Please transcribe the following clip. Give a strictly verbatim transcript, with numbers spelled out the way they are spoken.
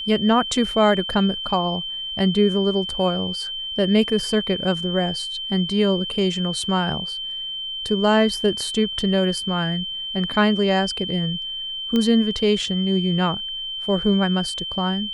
yet not too far to come at call, and do the little toils that make the circuit of the rest, and deal occasional smiles to lives that stoop to notice mine, and kindly ask it in, whose invitation knew you not, for whom I must decline?